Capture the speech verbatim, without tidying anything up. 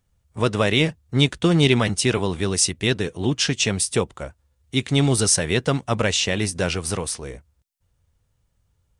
Во дворе никто не ремонтировал велосипеды лучше, чем Степка, и к нему за советом обращались даже взрослые.